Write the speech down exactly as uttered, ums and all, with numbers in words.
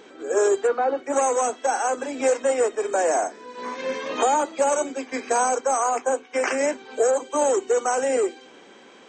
e, deməli bilavasitə əmri yerinə yetirməyə. Saat yarımdır ki, şəhərdə atəş gedir, ordu deməli